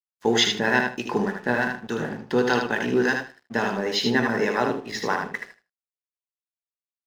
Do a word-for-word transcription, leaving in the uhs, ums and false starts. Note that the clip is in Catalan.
fou citada i comentada durant tot el període de la medicina medieval islàmica.